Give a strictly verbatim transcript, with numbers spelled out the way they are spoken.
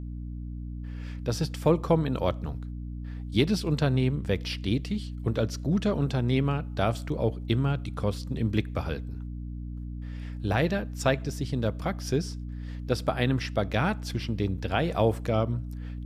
Das ist vollkommen in Ordnung. Jedes Unternehmen wächst stetig und als guter Unternehmer darfst du auch immer die Kosten im Blick behalten. Leider zeigt es sich in der Praxis, dass bei einem Spagat zwischen den drei Aufgaben